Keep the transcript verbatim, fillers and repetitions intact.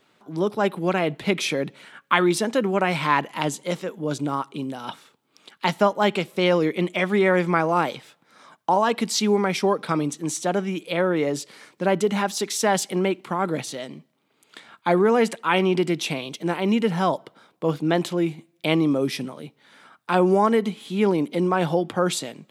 look like what I had pictured, I resented what I had as if it was not enough. I felt like a failure in every area of my life. All I could see were my shortcomings instead of the areas that I did have success and make progress in. I realized I needed to change and that I needed help, both mentally and emotionally. I wanted healing in my whole person.